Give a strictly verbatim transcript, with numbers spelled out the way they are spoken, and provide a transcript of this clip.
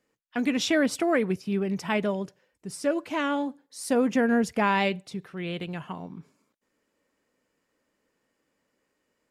I'm going to share a story with you entitled The SoCal Sojourner's Guide to Creating a Home.